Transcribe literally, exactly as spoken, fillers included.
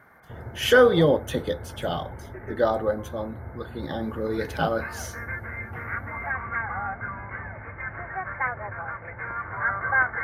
"Show your ticket, child," the guard went on, looking angrily at Alice.